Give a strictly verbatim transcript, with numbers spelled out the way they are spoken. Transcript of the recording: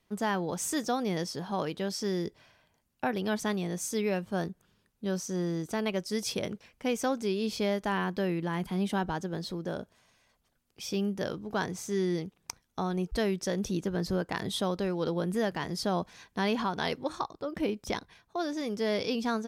在我四周年的时候，也就是二零二三年的四月份，就是在那个之前，可以收集一些大家对于来谈性说爱吧这本书的心得，不管是呃你对于整体这本书的感受，对于我的文字的感受，哪里好哪里不好都可以讲，或者是你对印象